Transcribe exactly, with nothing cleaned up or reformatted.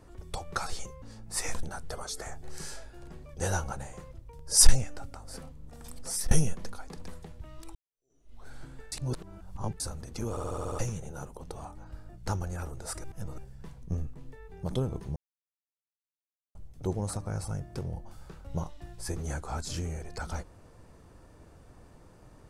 特価品セールになってまして、値段がねせんえんだったんですよ。せんえんって書いてて、アンプさんでデュアせんえんになることはたまにあるんですけど、うん、まあとにかく、まあ、どこの酒屋さん行ってもまあせんにひゃくはちじゅうえんより高い。